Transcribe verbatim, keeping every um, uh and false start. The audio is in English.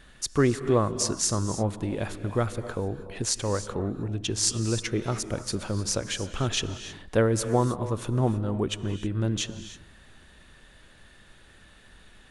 This brief glance at some of the ethnographical, historical, religious and literary aspects of homosexual passion, there is one other phenomenon which may be mentioned.